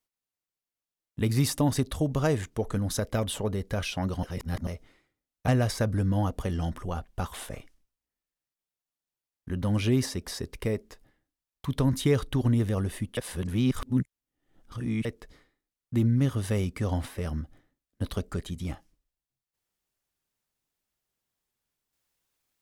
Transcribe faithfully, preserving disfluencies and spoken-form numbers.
L'existence est trop brève pour que l'on s'attarde sur des tâches sans grand intérêt, inlassablement après l'emploi parfait. Le danger, c'est que cette quête, tout entière tournée vers le futur, rejette des merveilles que renferme notre quotidien.